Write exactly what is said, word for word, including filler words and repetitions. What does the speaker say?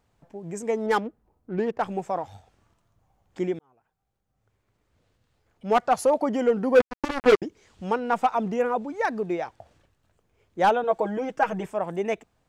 gis nga ñam luy tax mu farox climat la moo tax soo ko jëloon dugal bi mën na fa am diran bu yàgg du yàqu yàlla na ko luy tax di farox di nekk